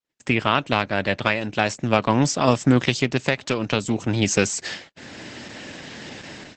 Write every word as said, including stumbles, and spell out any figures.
die Radlager der drei entgleisten Waggons auf mögliche Defekte untersuchen, hieß es.